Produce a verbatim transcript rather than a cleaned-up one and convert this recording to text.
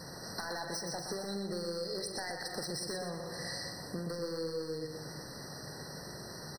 a la presentación de esta exposición de